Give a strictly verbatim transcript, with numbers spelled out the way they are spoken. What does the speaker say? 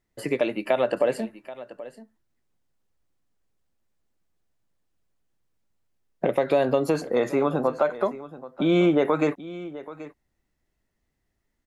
Así que calificarla, ¿te parece? Calificarla, ¿te parece? Perfecto, entonces eh, seguimos en contacto y ya cualquier